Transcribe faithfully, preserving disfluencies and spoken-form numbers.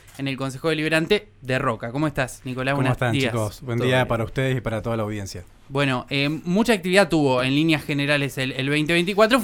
en el Consejo Deliberante de Roca. ¿Cómo estás, Nicolás? ¿Cómo están, días. chicos? Buen día para ustedes y para toda la audiencia. Bueno, eh, mucha actividad tuvo en líneas generales el, el veinte veinticuatro.